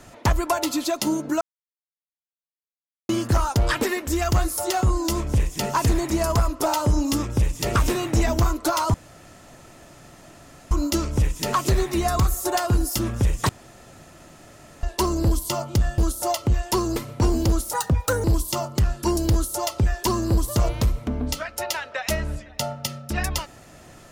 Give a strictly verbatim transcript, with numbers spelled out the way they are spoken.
Everybody chiche cool block. I didn't dear one seal. I didn't dear one pound. I didn't dear one cow. I didn't dear one seven soup. Boom, so, boom, so, boom, boom, so, boom, so, boom, so, boom, so. Sweating under A C.